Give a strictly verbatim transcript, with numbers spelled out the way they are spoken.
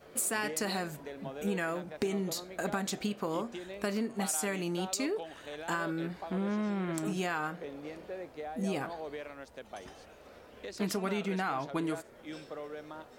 sad to have, you know, binned a bunch of people that didn't necessarily need to. Um, mm, yeah. Yeah. And so what do you do now when you're